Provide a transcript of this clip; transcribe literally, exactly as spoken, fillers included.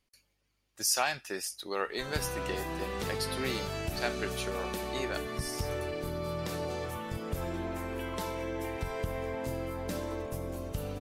The scientists were investigating extreme temperature events.